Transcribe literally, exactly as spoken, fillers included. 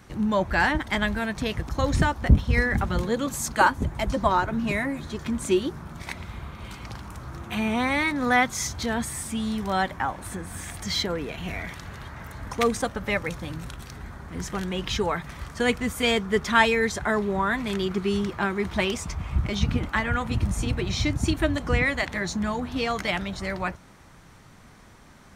mocha, and I'm going to take a close-up here of a little scuff at the bottom here, as you can see. And let's just see what else is to show you here. Close-up of everything. I just want to make sure. So like they said, the tires are worn. They need to be uh, replaced. As you can, I don't know if you can see, but you should see from the glare that there's no hail damage there. What